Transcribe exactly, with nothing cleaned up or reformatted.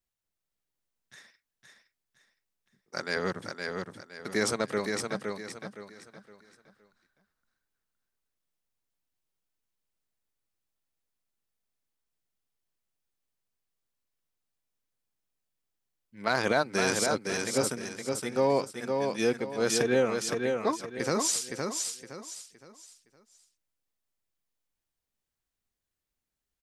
Dale, bro, dale, bro, dale, bro. ¿Tienes una pregunta? ¿Tienes una pregunta? ¿Tienes una pregunta? ¿Tienes una pregunta? Más grandes, más grandes. Tengo, tengo, tengo, tengo entendido que puede ser aeronáutico, quizás, quizás, quizás, quizás.